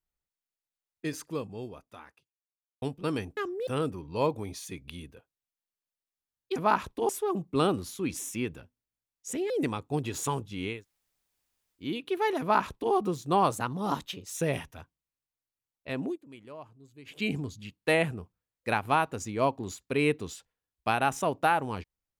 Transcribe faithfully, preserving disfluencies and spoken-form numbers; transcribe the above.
exclamou o ataque, complementando logo em seguida. Isso é um plano suicida, sem a mínima condição de êxito, e que vai levar todos nós à morte certa. É muito melhor nos vestirmos de terno, gravatas e óculos pretos para assaltar uma